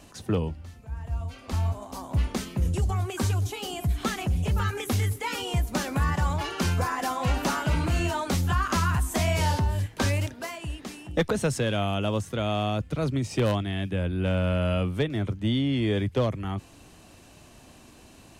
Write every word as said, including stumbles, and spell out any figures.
Flow. E questa sera la vostra trasmissione del venerdì ritorna